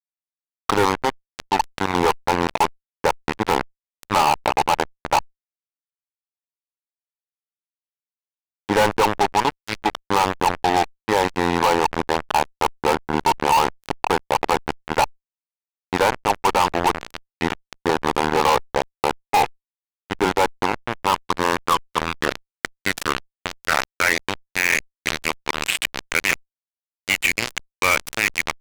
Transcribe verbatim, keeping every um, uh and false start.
그런데 국민이었던 고작들은 나왔다고 말했다. 이란 정보부는 중앙정보국 씨아이에이와 연계된 간첩 열일곱 명을 체포했다고 밝혔습니다. 이란 정보당국은 이십대 눈을 열어 체포했고 이들과 중앙부대의 접근을 기술, 가까이는 내 민족군 수집자들 이주인과 세기가